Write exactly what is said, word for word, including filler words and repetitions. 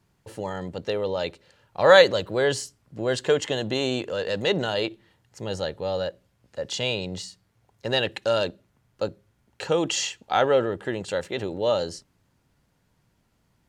for him, but they were like, all right, like, where's where's Coach going to be at midnight? Somebody's like, well, that, that changed. And then a, a, a coach, I wrote a recruiting story, I forget who it was,